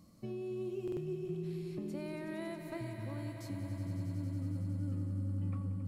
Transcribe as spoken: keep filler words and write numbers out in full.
Terrifically too.